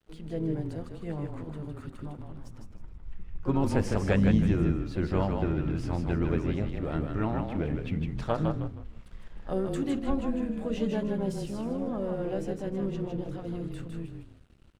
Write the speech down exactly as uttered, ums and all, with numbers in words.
L'équipe d'animateurs qui est en cours de recrutement pour l'instant. Comment ça s'organise, euh, ce genre de, de centre de loisirs? Tu as un plan, tu as tu, tu trames euh, Tout dépend du projet d'animation. Euh, là, cette année, j'aimerais bien travailler autour du